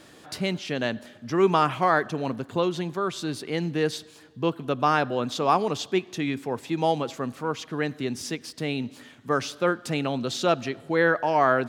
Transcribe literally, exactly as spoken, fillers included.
attention and drew my heart to one of the closing verses in this book of the Bible. And so I want to speak to you for a few moments from First Corinthians sixteen, verse thirteen on the subject, where are